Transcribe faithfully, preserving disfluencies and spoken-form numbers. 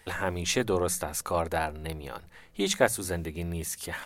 همیشه درست از کار در نمیان. هیچ کس تو زندگی نیست که